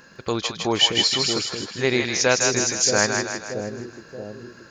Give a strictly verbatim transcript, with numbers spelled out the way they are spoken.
получит больше ресурсов для реализации социальных